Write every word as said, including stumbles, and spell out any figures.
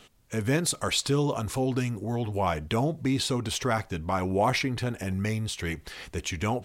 Events are still unfolding worldwide. Don't be so distracted by Washington and Main Street that you don't